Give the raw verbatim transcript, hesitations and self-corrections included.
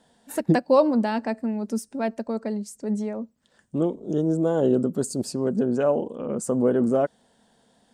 К такому, да, как им вот успевать такое количество дел? Ну, я не знаю, я, допустим, сегодня взял с собой рюкзак.